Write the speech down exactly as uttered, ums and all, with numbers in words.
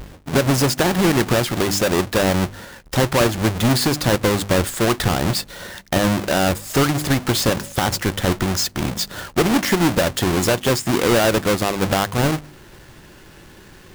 there's a stat here in your press release that it um, Typewise reduces typos by four times and uh, thirty-three percent faster typing speeds. What do you attribute that to? Is that just the A I that goes on in the background?